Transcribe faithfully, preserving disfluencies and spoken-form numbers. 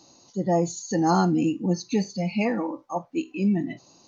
Today's tsunami was just a herald of the imminent